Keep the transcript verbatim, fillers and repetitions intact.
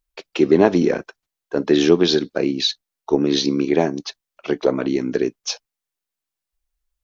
que ben aviat tant els joves del país com els immigrants reclamarien drets.